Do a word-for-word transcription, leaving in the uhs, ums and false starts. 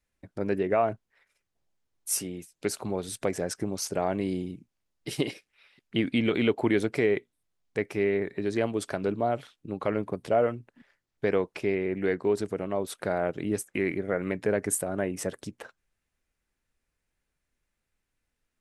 donde llegaban. Sí, pues como esos paisajes que mostraban y, y, y, lo, y lo curioso que, de que ellos iban buscando el mar, nunca lo encontraron, pero que luego se fueron a buscar y, es- y realmente era que estaban ahí cerquita.